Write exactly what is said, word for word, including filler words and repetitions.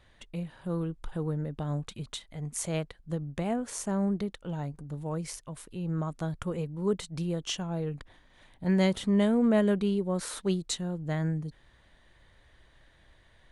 a whole poem about it and said the bell sounded like the voice of a mother to a good dear child, and that no melody was sweeter than the